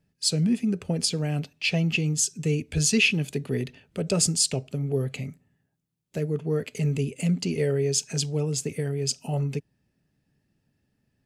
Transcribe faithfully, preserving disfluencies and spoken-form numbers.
So moving the points around changes the position of the grid, but doesn't stop them working. They would work in the empty areas as well as the areas on the